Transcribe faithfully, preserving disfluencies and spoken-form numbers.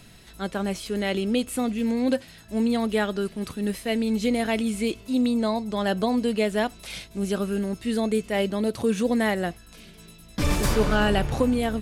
internationales et Médecins du Monde ont mis en garde contre une famine généralisée imminente dans la bande de Gaza. Nous y revenons plus en détail dans notre journal. Ce sera la première